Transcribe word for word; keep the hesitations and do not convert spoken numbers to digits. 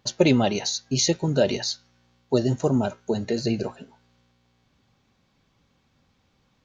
Las primarias y secundarias pueden formar puentes de hidrógeno.